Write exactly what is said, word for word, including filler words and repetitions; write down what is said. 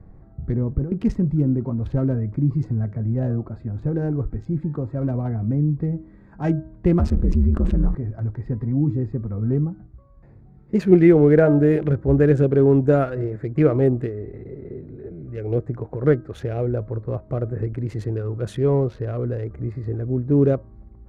Pero, pero ¿qué se entiende cuando se habla de crisis en la calidad de educación? ¿Se habla de algo específico? ¿Se habla vagamente? ¿Hay temas específicos en los que, a los que se atribuye ese problema? Es un lío muy grande responder esa pregunta. Efectivamente, el diagnóstico es correcto. Se habla por todas partes de crisis en la educación, se habla de crisis en la cultura.